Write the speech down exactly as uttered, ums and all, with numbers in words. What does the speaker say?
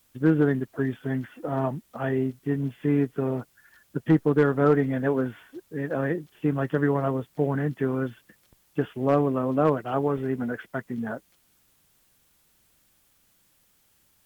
visiting the precincts, um, I didn't see the the people there voting, and it was it, it seemed like everyone I was pulling into was just low, low, low, and I wasn't even expecting that.